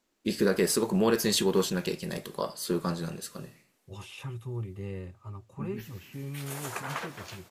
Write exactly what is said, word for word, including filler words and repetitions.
行くだけですごく猛烈に仕事をしなきゃいけないとか、そういう感じなんですかね。おっしゃる通りで、あの、これ以上収入を増やそうとする